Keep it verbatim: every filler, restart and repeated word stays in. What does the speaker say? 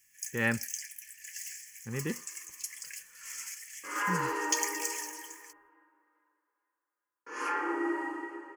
แกนอันนี้ดิ